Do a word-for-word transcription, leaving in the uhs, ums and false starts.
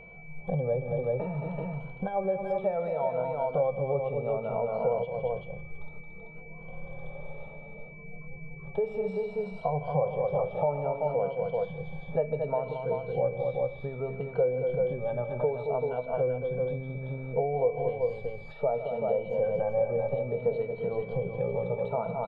Anyway, anyway, now let's carry on and start working on our project. This is, this is our project, our final project. Let me demonstrate what, what we will be going to do, and of course I'm not going to do all of this tracking data and everything because it will take a lot of time.